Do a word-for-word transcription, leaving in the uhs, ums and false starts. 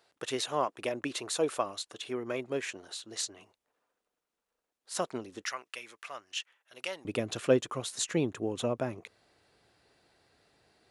but his heart began beating so fast that he remained motionless, listening. Suddenly the trunk gave a plunge, and again began to float across the stream towards our bank.